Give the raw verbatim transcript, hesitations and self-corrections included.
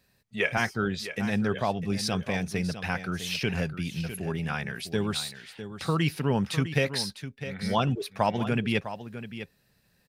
Yes. Packers, yes. and then there are probably yes. some fans saying the Packers should have beaten the forty-niners. There was Purdy threw them two picks. Two picks. One was probably going to be a probably going to be a